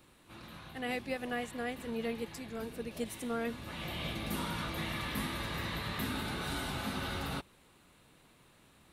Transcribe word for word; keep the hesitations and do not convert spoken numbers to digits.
And I hope you have a nice night and you don't get too drunk for the kids tomorrow.